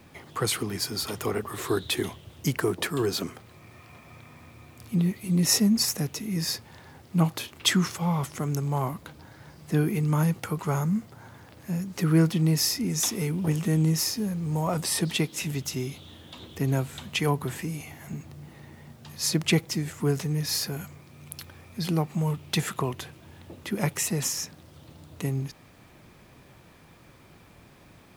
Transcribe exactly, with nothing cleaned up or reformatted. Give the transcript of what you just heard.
Press releases, I thought it referred to ecotourism. In a, in a sense that is not too far from the mark, though in my program, uh, the wilderness is a wilderness uh, more of subjectivity than of geography. And subjective wilderness uh, is a lot more difficult to access than